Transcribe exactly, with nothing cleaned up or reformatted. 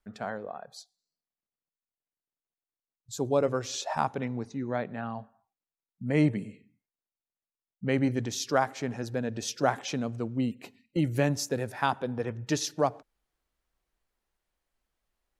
entire lives. So whatever's happening with you right now, maybe, maybe the distraction has been a distraction of the week, events that have happened that have disrupted.